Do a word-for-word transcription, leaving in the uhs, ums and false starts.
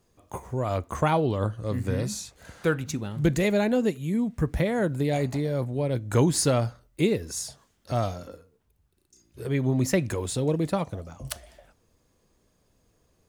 cr- crowler of mm-hmm. this. thirty-two ounce. But David, I know that you prepared the idea of what a Gosa is. Uh, I mean, when we say Gosa, what are we talking about?